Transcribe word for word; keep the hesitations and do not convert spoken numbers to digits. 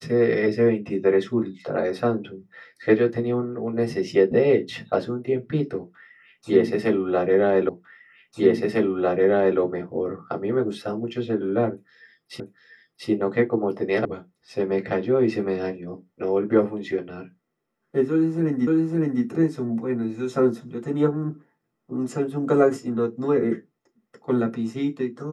ese S veintitrés Ultra de Samsung. Es que yo tenía un, un S siete Edge hace un tiempito y ese Sí, celular era de lo, y ese sí, celular era de lo mejor. A mí me gustaba mucho el celular, si- sino que como tenía, se me cayó y se me dañó, no volvió a funcionar. esos S veintitrés, esos S veintitrés son buenos, esos Samsung. Yo tenía un, un Samsung Galaxy Note nueve con lapicito y todo.